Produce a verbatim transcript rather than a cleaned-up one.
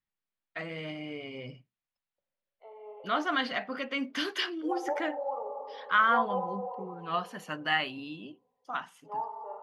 É... Nossa, mas é porque tem tanta O amor música. puro. O Ah, o amor amor puro. Nossa, essa daí, clássica. Nossa.